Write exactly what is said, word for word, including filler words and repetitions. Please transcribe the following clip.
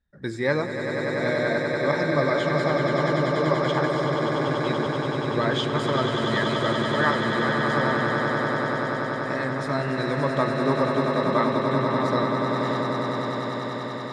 بزيادة آآ الواحد ما بقاش مثلًا ما بقاش عارف ما بقاش مثلًا يعني بقى بيتفرّج على فيديوهات مثلًا آآ مثلًا اللي هم بتاع البلوجر دول مثلًا